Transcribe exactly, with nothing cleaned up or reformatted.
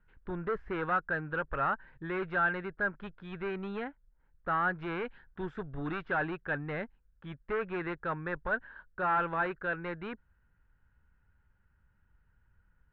तुं'दे सेवा केंद्र परा ले जाने दी धमकी की देनी ऐ तां जे तुस बुरी चाल्ली कन्नै कीते गेदे कम्मै पर कारवाई करने दी